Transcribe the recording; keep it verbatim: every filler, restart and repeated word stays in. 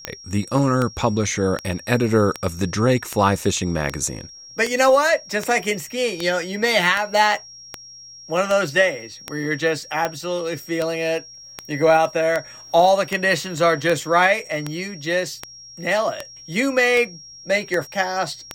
the owner, publisher, and editor of the Drake Fly Fishing magazine. But you know what? Just like in skiing, you know, you may have that one of those days where you're just absolutely feeling it. You go out there, all the conditions are just right, and you just nail it. You may make your cast